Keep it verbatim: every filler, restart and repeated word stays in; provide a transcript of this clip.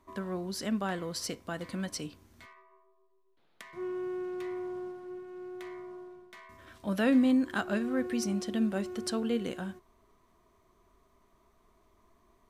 The rules and bylaws set by the committee. Although men are overrepresented in both the tauletea